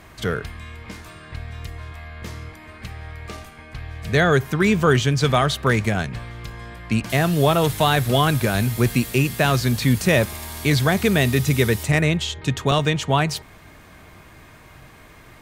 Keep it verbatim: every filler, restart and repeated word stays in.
There are three versions of our spray gun. The M one oh five wand gun with the eight thousand two tip is recommended to give a ten inch to twelve inch wide